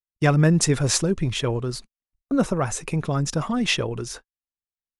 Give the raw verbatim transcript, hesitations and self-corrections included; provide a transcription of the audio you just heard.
The alimentive has sloping shoulders, and the thoracic inclines to high shoulders.